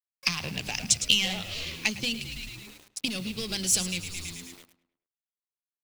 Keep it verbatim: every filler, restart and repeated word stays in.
at an event. And I think, you know, people have been to so many